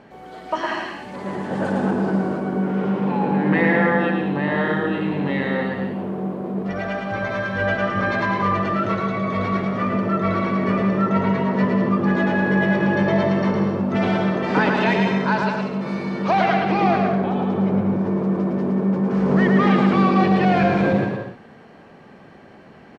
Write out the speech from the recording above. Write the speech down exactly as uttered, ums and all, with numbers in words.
Bye. Mary, Mary, Mary. Hi, Jack. How's it? Hard, hard.